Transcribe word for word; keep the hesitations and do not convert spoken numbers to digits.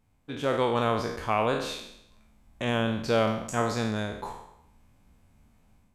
juggle when I was at college, and um, I was in the